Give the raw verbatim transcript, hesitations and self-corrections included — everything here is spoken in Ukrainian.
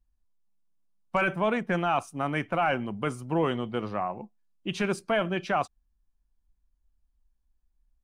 перетворити нас на нейтральну, беззбройну державу і через певний час